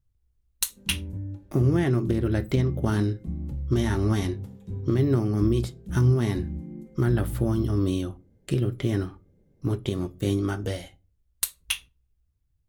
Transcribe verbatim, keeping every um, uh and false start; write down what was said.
Ongwen obedo latin kwan me angwen me nongo mich angwen ma lapwony omiyo ki lutino mutimo penj maber.